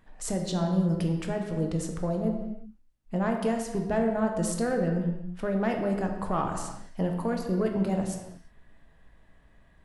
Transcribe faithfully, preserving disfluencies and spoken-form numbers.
said Johnny, looking dreadfully disappointed. "And I guess we'd better not disturb him, for he might wake up cross, and of course we wouldn't get us